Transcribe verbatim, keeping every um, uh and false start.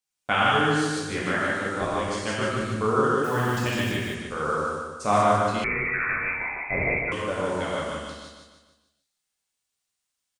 Founders of the American Republic never conferred or intended to confer sovereignty of the federal government.